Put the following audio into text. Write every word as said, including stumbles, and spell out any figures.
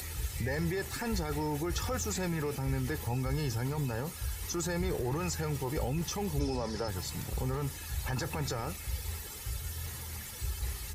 냄비에 탄 자국을 철수세미로 닦는데 건강에 이상이 없나요? 수세미 옳은 사용법이 엄청 궁금합니다 하셨습니다. 오늘은 반짝반짝